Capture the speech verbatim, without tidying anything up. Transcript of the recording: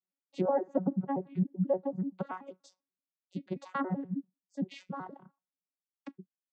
Die äußeren drei Blütenblätter sind breit, die Petalen sind schmaler.